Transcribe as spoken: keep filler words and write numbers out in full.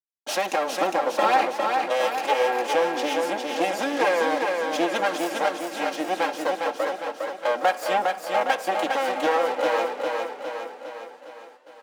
cinquante-cinq ans avec euh, jeune Jésus. Jésus, euh, Jésus va Jésus va Jésus va Jésus va Matthieu, Matthieu, Matthieu qui est